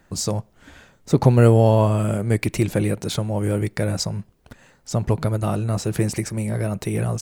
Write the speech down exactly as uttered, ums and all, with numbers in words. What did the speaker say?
så, så kommer det vara mycket tillfälligheter som avgör vilka det är som, som plockar medaljerna. Så det finns liksom inga garantier alls.